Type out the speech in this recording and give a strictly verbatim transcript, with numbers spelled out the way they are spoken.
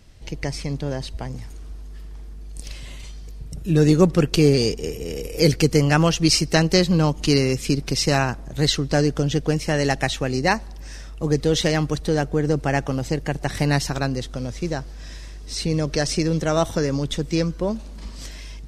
que casi en toda España. Lo digo porque el que tengamos visitantes no quiere decir que sea resultado y consecuencia de la casualidad o que todos se hayan puesto de acuerdo para conocer Cartagena, esa gran desconocida, sino que ha sido un trabajo de mucho tiempo